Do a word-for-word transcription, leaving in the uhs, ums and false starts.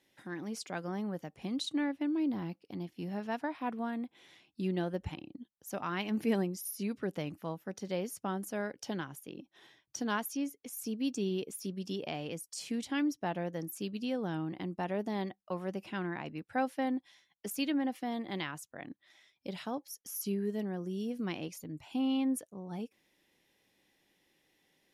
currently struggling with a pinched nerve in my neck, and if you have ever had one, you know the pain. So I am feeling super thankful for today's sponsor, Tanasi. Tanasi's C B D C B D A is two times better than C B D alone and better than over-the-counter ibuprofen, acetaminophen, and aspirin. It helps soothe and relieve my aches and pains like